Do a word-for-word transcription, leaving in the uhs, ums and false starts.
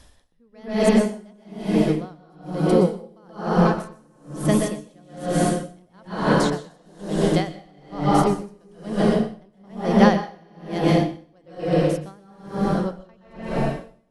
Who read the dual, sentient, jealous, and afterwards shot the dead, through the window, and finally died. Yet, whether we respond of a